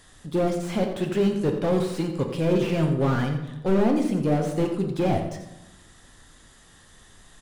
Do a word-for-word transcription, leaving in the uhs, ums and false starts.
Guests had to drink the toasting Caucasian wine or anything else they could get.